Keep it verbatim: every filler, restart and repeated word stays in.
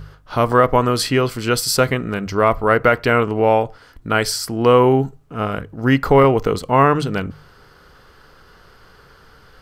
hover up on those heels for just a second, and then drop right back down to the wall. Nice slow uh, recoil with those arms, and then